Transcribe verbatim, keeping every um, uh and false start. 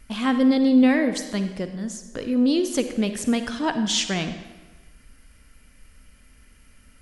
I haven't any nerves, thank goodness, but your music makes my cotton shrink.